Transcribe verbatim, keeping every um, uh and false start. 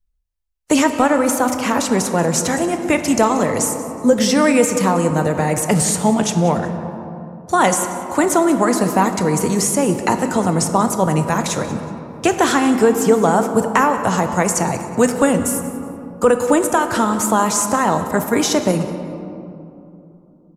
They have buttery soft cashmere sweaters starting at fifty dollars, luxurious Italian leather bags, and so much more. Plus, Quince only works with factories that use safe, ethical, and responsible manufacturing. Get the high-end goods you'll love without the high price tag with Quince. Go to quince dot com slash style for free shipping